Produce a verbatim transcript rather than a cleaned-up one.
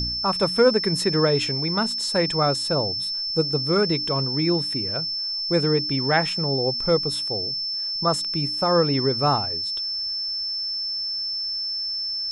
After further consideration, we must say to ourselves that the verdict on real fear, whether it be rational or purposeful, must be thoroughly revised.